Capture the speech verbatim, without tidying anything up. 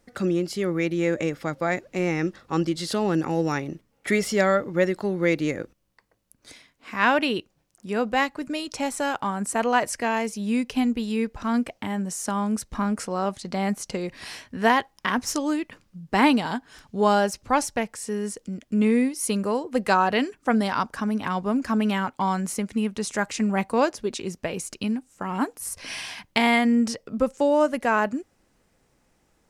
Community Radio eight fifty-five A M on digital and online. three C R Radical Radio. Howdy! You're back with me, Tessa, on Satellite Sky's You Can Be You Punk and the songs punks love to dance to. That absolute banger was Prospects' new single, The Garden, from their upcoming album coming out on Symphony of Destruction Records, which is based in France. And before The Garden,